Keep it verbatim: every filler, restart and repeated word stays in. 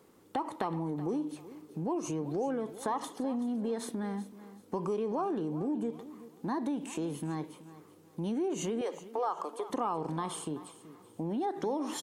Так тому и быть, Божья воля, Царствие Небесное. Погоревали и будет, надо и честь знать. Не весь же век плакать и траур носить. У меня тоже